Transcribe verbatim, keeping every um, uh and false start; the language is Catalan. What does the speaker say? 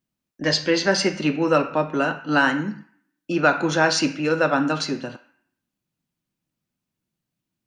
Després va ser tribú del poble l'any i va acusar Escipió davant dels ciutadans.